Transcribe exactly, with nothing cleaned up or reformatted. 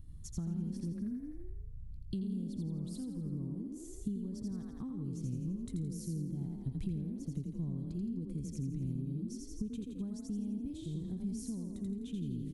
Spineless liquor. In his more sober moments, he was not always able to assume that appearance of equality with his companions, which it was the ambition of his soul to achieve.